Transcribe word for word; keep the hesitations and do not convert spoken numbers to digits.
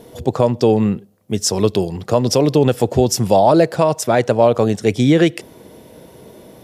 Nachbarkanton mit Solothurn. Kanton Solothurn hat vor kurzem Wahlen gehabt, zweiter Wahlgang in die Regierung.